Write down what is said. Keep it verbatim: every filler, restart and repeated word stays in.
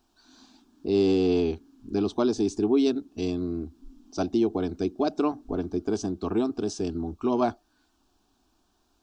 eh, de los cuales se distribuyen en Saltillo cuarenta y cuatro, cuarenta y tres en Torreón, trece en Monclova,